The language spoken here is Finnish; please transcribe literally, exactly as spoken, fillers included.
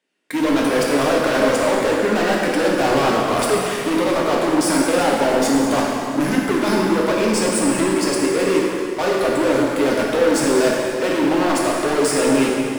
kilometreistä ja aikaeroista. Okei, kyllä nämä jätket lentää laadukkaasti, niin todellakaan tunnissain peräpaulisi, mutta ne hyppii vähän jopa Inception henkisesti eri aikavyöhykkeeltä toiselle, eri maasta toiseen, niin